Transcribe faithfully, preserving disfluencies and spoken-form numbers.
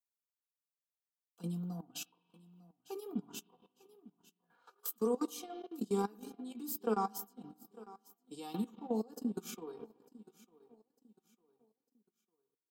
Понемножку, понемножку, понемножку, понемножку. Впрочем, я ведь не бесстрастен, я не холоден душой.